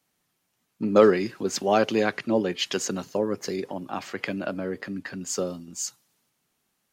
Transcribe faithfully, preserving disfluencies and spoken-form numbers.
Murray was widely acknowledged as an authority on African American concerns.